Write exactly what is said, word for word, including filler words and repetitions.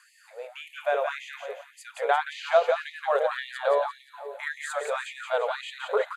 They need ventilation. Do not shove it in more than it is. No air circulation and ventilation.